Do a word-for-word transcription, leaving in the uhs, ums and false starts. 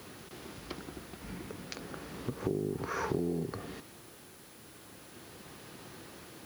Фу, фу.